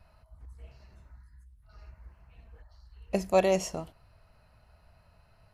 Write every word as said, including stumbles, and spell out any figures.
Es por eso.